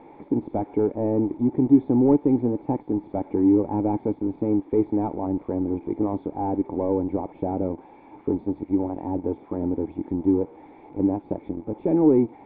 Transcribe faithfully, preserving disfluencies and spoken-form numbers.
inspector, and you can do some more things in the text inspector. You have access to the same face and outline parameters, but you can also add a glow and drop shadow. For instance, if you want to add those parameters, you can do it in that section. But generally,